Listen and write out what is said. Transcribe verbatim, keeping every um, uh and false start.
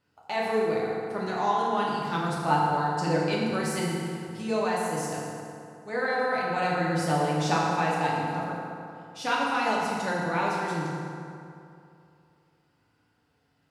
everywhere, from their all-in-one e-commerce platform to their in-person P O S system. Wherever and whatever you're selling, Shopify's got you covered. Shopify helps you turn browsers into